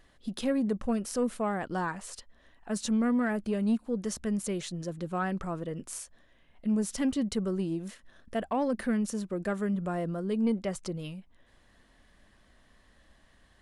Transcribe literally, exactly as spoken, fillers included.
He carried the point so far at last as to murmur at the unequal dispensations of divine providence, and was tempted to believe that all occurrences were governed by a malignant destiny.